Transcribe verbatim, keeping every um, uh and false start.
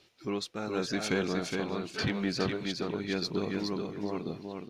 درست بعد از این فعل و فعل تیم میزان اشتباهی از دارو را به بیمار داد.